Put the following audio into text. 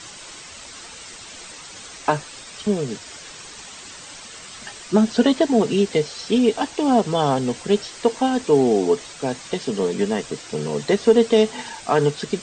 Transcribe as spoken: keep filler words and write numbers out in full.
あ、そうです。まあ、それでもいいですし、あとは、まあ、あの、クレジットカードを使って、そのユナイテッドの、で、それで、あの、月